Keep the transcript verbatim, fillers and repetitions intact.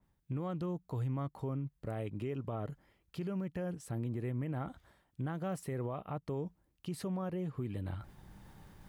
ᱱᱚᱣᱟ ᱫᱚ ᱠᱳᱦᱤᱢᱟ ᱠᱷᱚᱱ ᱯᱨᱟᱭ ᱜᱮᱞ ᱵᱟᱨ ᱠᱤᱞᱳᱢᱤᱴᱟᱨ ᱥᱟᱹᱜᱤᱧ ᱨᱮ ᱢᱮᱱᱟᱜ ᱱᱟᱜᱟ ᱥᱮᱨᱣᱟ ᱟᱛᱳ ᱠᱤᱥᱟᱢᱟ ᱨᱮ ᱦᱩᱭ ᱞᱮᱱᱟ ᱾